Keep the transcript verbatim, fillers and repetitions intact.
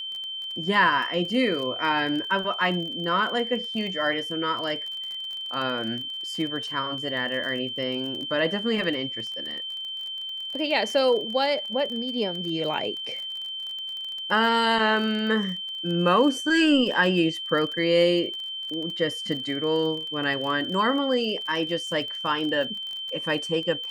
Yeah, I do. Um, I, I'm not like a huge artist. I'm not like um super talented at it or anything, but I definitely have an interest in it. Okay, yeah. So what what medium do you like? Um, mostly I use Procreate just to doodle when I want. Normally, I just like find a if I take a